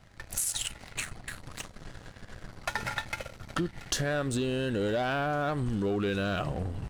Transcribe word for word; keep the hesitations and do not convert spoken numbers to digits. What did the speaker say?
Good times in it, I'm rolling out.